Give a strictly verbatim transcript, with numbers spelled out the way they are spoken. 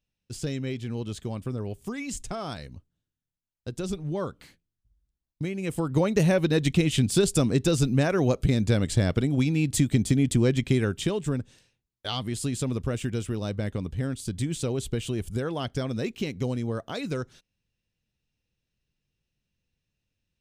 the same age, and we'll just go on from there. We'll freeze time. That doesn't work. Meaning if we're going to have an education system, it doesn't matter what pandemic's happening. We need to continue to educate our children. Obviously, some of the pressure does rely back on the parents to do so, especially if they're locked down and they can't go anywhere either.